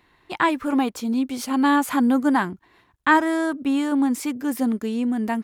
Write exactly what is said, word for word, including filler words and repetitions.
आय फोरमायथिनि बिसाना सान्नो गोनां, आरो बेयो मोनसे गोजोन गैयै मोनदांथि।